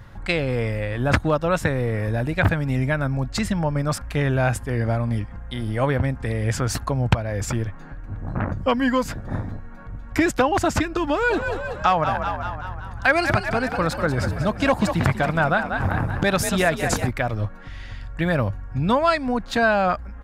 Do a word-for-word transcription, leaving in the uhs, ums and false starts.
que las jugadoras de la liga femenil ganan muchísimo menos que las de varonil. Y obviamente eso es como para decir: amigos, ¿qué estamos haciendo mal? Ahora, ahora, ahora, ahora. hay varios factores por los cuales no quiero justificar nada, pero sí hay que explicarlo. Primero, no hay mucha...